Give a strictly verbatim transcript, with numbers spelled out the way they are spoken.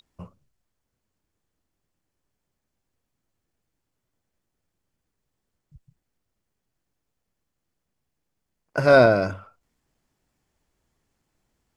He.